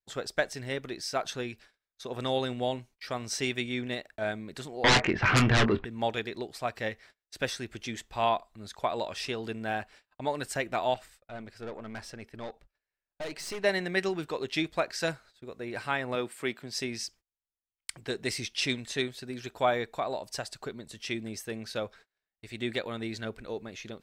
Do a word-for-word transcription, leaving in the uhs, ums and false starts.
to expect in here, but it's actually sort of an all-in-one transceiver unit. Um, it doesn't look like it's a handheld that's been modded. It looks like a specially produced part, and there's quite a lot of shield in there. I'm not going to take that off um, because I don't want to mess anything up. Uh, you can see then in the middle we've got the duplexer. So we've got the high and low frequencies that this is tuned to. So these require quite a lot of test equipment to tune these things. So if you do get one of these and open it up, make sure you don't